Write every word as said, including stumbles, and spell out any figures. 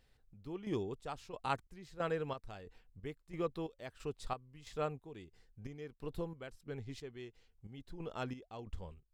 দলীয় চারশো আটত্রিশ রানের মাথায় ব্যক্তিগত একশো ছাব্বিশ রান করে দিনের প্রথম ব্যাটসম্যান হিসেবে মিথুন আলী আউট হন